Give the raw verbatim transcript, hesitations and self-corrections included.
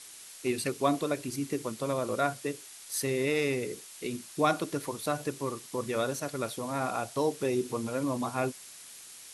que yo sé cuánto la quisiste, cuánto la valoraste, sé en cuánto te esforzaste por, por llevar esa relación a, a tope y ponerla en lo más alto